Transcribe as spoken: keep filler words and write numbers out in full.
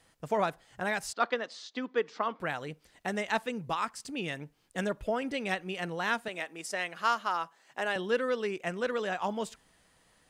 the four oh five, and I got stuck in that stupid Trump rally, and they effing boxed me in, and they're pointing at me and laughing at me, saying, ha ha, and I literally, and literally I almost